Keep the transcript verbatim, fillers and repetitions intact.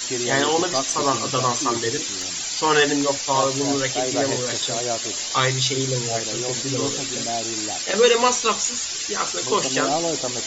Geri yani ona bir falan adansam dedim. Sonra dedim yok pahalı bunu raketiyle mi uğraşacağım? Ayrı şeyiyle mi uğraşacağım? E böyle masrafsız aslında koşacağım.